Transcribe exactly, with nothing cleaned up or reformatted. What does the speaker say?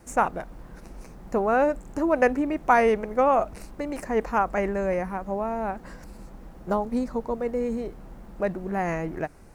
สัตว์อะแต่ว่าถ้าวันนั้นพี่ไม่ไปมันก็ไม่มีใครพาไปเลยอะค่ะเพราะว่าน้องพี่เขาก็ไม่ได้มาดูแลอยู่แล้ว